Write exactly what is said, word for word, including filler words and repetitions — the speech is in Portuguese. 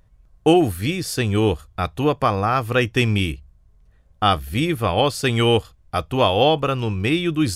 Ouvi, Senhor, a tua palavra e temi. Aviva, ó Senhor, a tua obra no meio dos